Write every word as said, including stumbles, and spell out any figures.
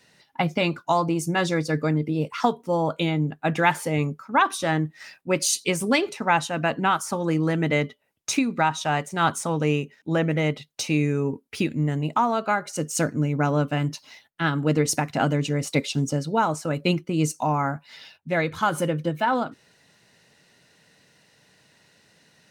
I think all these measures are going to be helpful in addressing corruption, which is linked to Russia, but not solely limited to Russia. It's not solely limited to Putin and the oligarchs. It's certainly relevant um, with respect to other jurisdictions as well. So I think these are very positive developments.